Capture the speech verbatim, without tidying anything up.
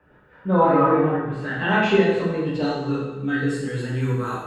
No, I agree one hundred percent. And actually, I have something to tell the, my listeners and you about.